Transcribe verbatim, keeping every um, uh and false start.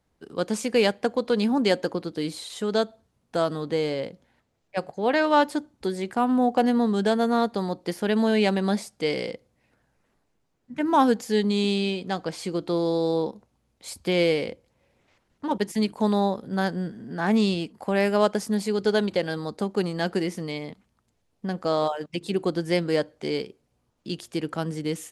私がやったこと、日本でやったことと一緒だったので、いや、これはちょっと時間もお金も無駄だなと思って、それもやめまして、で、まあ普通になんか仕事をして、まあ別にこの、な、何、これが私の仕事だみたいなのも特になくですね、なんかできること全部やって生きてる感じです。